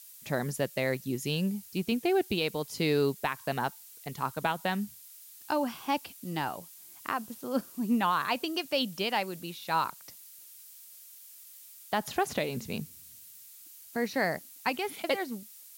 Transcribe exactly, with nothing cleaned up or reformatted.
terms that they're using, do you think they would be able to back them up and talk about them? Oh, heck no. Absolutely not. I think if they did, I would be shocked. That's frustrating to me. For sure. I guess if it, there's